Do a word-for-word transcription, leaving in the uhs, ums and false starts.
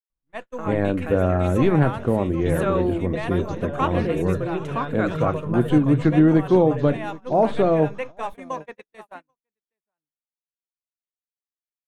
And uh, you don't have to go on the air. So they just want to see if the technology works when we talk about stuff, which, is, which would be really cool. But also,